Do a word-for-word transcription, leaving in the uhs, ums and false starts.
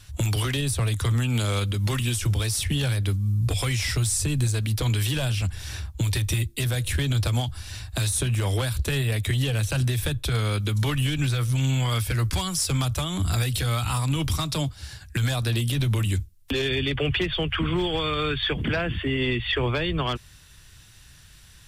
ont brûlé sur les communes de Beaulieu-sous-Bressuire et de Breuil-Chaussée. Des habitants de villages ont été évacués, notamment ceux du Rouertais, et accueillis à la salle des fêtes de Beaulieu. Nous avons fait le point ce matin avec Arnaud Printemps, le maire délégué de Beaulieu. Les, les pompiers sont toujours euh, sur place et surveillent normalement.